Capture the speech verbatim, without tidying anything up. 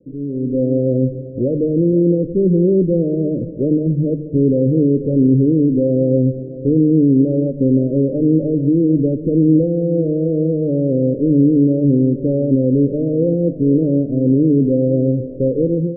وبنين شهودا ومهدت له تمهيدا ثم يطمع أن أزيد كلا إنه كان لآياتنا عنيدا.